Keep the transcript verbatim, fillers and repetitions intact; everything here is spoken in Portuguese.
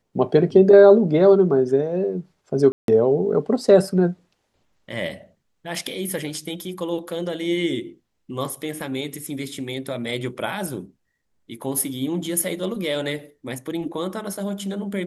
Uma pena que ainda é aluguel, né? Mas é fazer o quê? É o, é o processo, né? É, acho que é isso. A gente tem que ir colocando ali no nosso pensamento esse investimento a médio prazo e conseguir um dia sair do aluguel, né? Mas por enquanto a nossa rotina não